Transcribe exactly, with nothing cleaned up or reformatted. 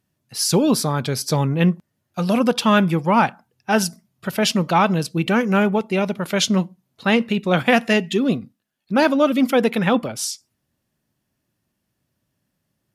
soil scientists on. And a lot of the time, you're right. As professional gardeners, we don't know what the other professional plant people are out there doing. And they have a lot of info that can help us.